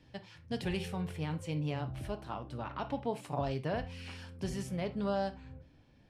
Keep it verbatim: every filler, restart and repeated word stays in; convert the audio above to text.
natürlich vom Fernsehen her vertraut war. Apropos Freude, das ist nicht nur